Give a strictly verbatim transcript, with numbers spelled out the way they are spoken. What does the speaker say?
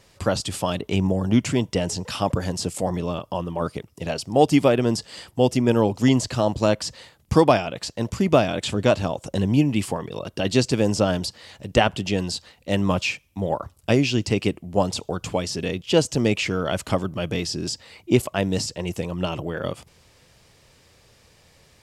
pressed to find a more nutrient-dense and comprehensive formula on the market. It has multivitamins, multi-mineral greens complex, probiotics and prebiotics for gut health, an immunity formula, digestive enzymes, adaptogens, and much more. I usually take it once or twice a day just to make sure I've covered my bases if I missed anything I'm not aware of.